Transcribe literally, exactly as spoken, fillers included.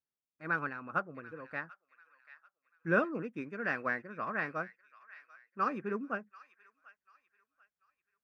Em ăn hồi nào mà hết một mình cái lẩu cá? Lớn rồi nói chuyện cho nó đàng hoàng, cho nó rõ ràng coi. Nói gì phải đúng coi.